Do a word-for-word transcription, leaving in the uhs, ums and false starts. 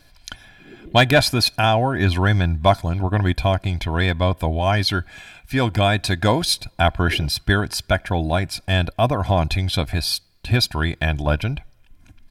My guest this hour is Raymond Buckland. We're going to be talking to Ray about the Weiser Field Guide to Ghost, Apparition Spirits, Spectral Lights, and Other Hauntings of his history and legend.